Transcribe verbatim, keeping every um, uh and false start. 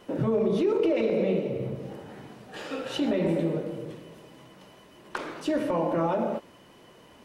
whom you gave me. She made me do it. It's your fault, God.